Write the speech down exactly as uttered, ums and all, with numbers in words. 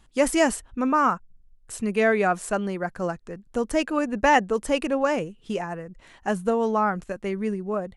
Yes, yes, Mama, Snegiryov suddenly recollected. They'll take away the bed, they'll take it away, he added, as though alarmed that they really would.